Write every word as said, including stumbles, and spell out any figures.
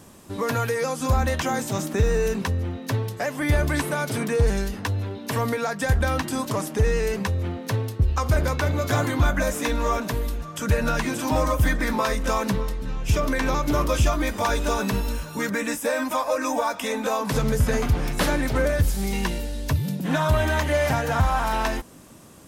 But now they also how they try sustain. Every, every Saturday, from Ilaja down to Costain. I beg, I beg, no carry my blessing run. Today now you, tomorrow fi be my turn. Show me love, no go show me python. We be the same for Oluwa Kingdom. So me say, celebrate me now when I day alive.